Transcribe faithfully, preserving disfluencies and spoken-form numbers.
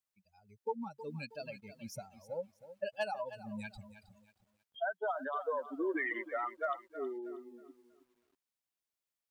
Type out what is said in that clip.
ဒါလေပုံမှန်သုံးနဲ့တက်လိုက်တဲ့ကိစ္စရောအဲ့အဲ့ဒါကိုဘယ်လိုများထင်များထင်အဲ့ဒါကြတော့သူတို့တွေကဟို